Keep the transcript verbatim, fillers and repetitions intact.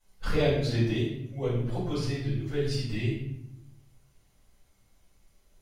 prêt à nous aider ou à nous proposer de nouvelles idées.